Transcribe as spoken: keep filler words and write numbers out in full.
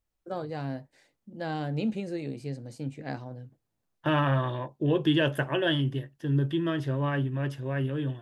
知道一下，那您平时有一些什么兴趣爱好呢？啊，我比较杂乱一点，什么乒乓球啊、羽毛球啊、游泳啊